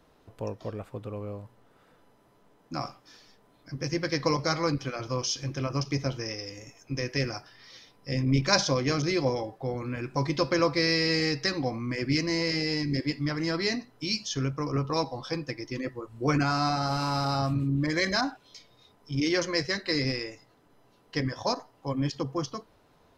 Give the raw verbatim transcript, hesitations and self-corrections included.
Por, por la foto lo veo. No, en principio hay que colocarlo entre las dos, entre las dos piezas de, de tela. En mi caso, ya os digo, con el poquito pelo que tengo me viene me, me ha venido bien, y se lo he, lo he probado con gente que tiene pues buena melena, y ellos me decían que, que mejor con esto puesto